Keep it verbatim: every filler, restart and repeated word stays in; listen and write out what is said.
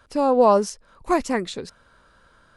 so I was quite anxious.